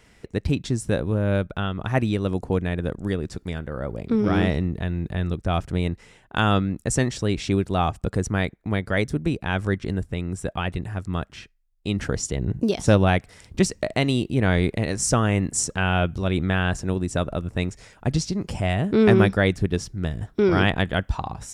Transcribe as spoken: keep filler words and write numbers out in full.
the teachers that were, um, I had a year level coordinator that really took me under her wing, mm. right? And, and, and looked after me. And, um, essentially she would laugh because my, my grades would be average in the things that I didn't have much interest in. Yes. So like just any, you know, science, uh, bloody maths and all these other, other things. I just didn't care. Mm. And my grades were just meh, mm. right? I'd, I'd pass.